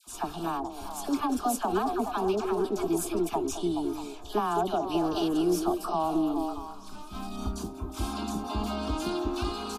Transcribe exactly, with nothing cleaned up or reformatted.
สหรัฐซึ่งท่านก็สามารถรับฟังได้ทางอินเทอร์เน็ตเช่นกันที่ ลาว ดอท วี โอ เอ นิวส์ ดอท คอม